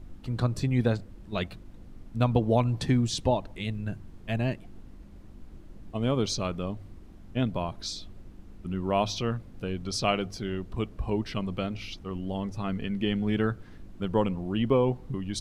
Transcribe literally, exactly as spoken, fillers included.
can continue their like number one, two spot in N A. On the other side, though, Sandbox, the new roster, they decided to put Poach on the bench, their longtime in-game leader. They brought in Rebo, who used